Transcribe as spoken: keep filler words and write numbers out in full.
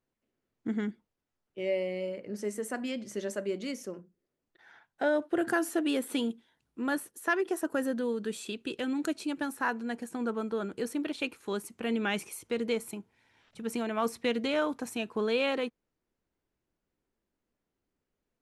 Uhum. É, não sei se você sabia, di- você já sabia disso? Eu, por acaso sabia, sim. Mas sabe que essa coisa do, do chip, eu nunca tinha pensado na questão do abandono. Eu sempre achei que fosse pra animais que se perdessem. Tipo assim, o animal se perdeu, tá sem a coleira. e-